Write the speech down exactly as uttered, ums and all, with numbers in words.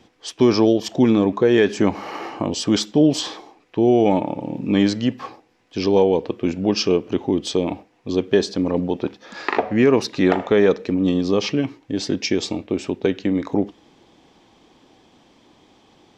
с той же олдскульной рукоятью Swiss Tools, то на изгиб тяжеловато. То есть больше приходится запястьем работать. Веровские рукоятки мне не зашли, если честно. То есть вот такими крупными.